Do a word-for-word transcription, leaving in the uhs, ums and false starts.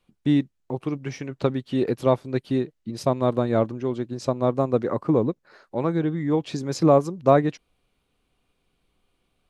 bir oturup düşünüp tabii ki etrafındaki insanlardan yardımcı olacak insanlardan da bir akıl alıp ona göre bir yol çizmesi lazım. Daha geç